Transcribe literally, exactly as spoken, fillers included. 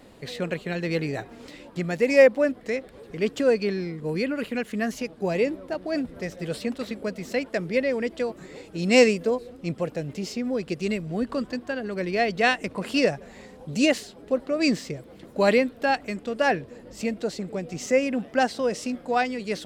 Dirección Regional de Vialidad. Y en materia de puente, el hecho de que el gobierno regional financie cuarenta puentes de los ciento cincuenta y seis también es un hecho inédito, importantísimo y que tiene muy contentas las localidades ya escogidas. diez por provincia, cuarenta en total, ciento cincuenta y seis en un plazo de cinco años y eso